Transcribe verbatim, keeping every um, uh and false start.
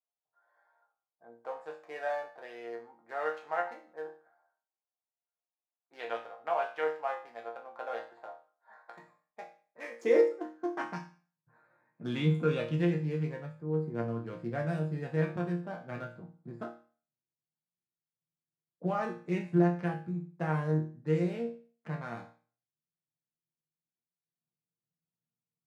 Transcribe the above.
Entonces queda entre George Martin el... y el otro. No, es George Martin, el otro nunca lo había escuchado. ¿Sí? Listo, y aquí se decide si ganas tú o si gano yo. Si ganas, si aciertas esta, ganas tú. ¿Listo? ¿Cuál es la capital de Canadá?